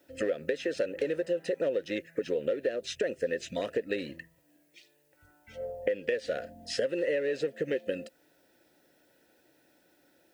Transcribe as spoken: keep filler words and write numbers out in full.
through ambitious and innovative technology which will no doubt strengthen its market lead. Endesa, seven areas of commitment